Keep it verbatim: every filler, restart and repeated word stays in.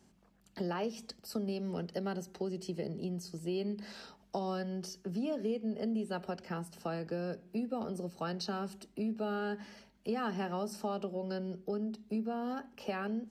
leicht zu nehmen und immer das Positive in ihnen zu sehen. Und wir reden in dieser Podcast-Folge über unsere Freundschaft, über ja, Herausforderungen und über Kern